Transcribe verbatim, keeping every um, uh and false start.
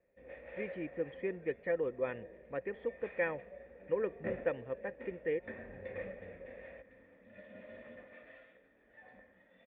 duy trì thường xuyên việc trao đổi đoàn và tiếp xúc cấp cao, nỗ lực nâng tầm hợp tác kinh tế